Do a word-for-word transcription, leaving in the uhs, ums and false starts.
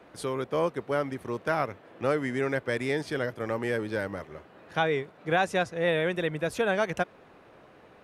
Sobre todo que puedan disfrutar, ¿no? Y vivir una experiencia en la gastronomía de Villa de Merlo. Javi, gracias. Eh, realmente la invitación acá que está...